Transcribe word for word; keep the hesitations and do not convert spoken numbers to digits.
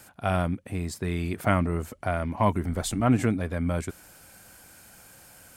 Um, he's the founder of um, Hargreave Investment Management. They then merged with